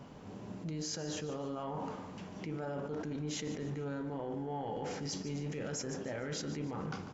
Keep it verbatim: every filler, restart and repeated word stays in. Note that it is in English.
This site will allow developers to initiate the development of more office space if they assess there is a demand.